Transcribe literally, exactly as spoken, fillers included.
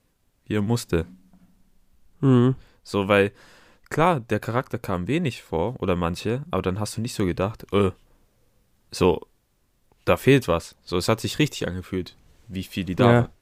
Hier musste. Mhm. So, weil, klar, der Charakter kam wenig vor, oder manche, aber dann hast du nicht so gedacht, äh, so, da fehlt was. So, es hat sich richtig angefühlt, wie viel die da ja. war.